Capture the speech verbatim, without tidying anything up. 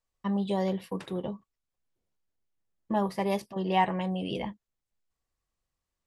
a mi yo del futuro. Me gustaría spoilearme mi vida.